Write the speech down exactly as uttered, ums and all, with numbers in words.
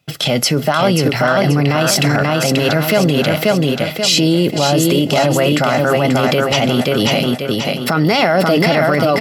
Kids who valued her and were nice to her. They made her feel needed. Feel needed. She was the getaway driver when they did petty thieving. From there, they could have revoked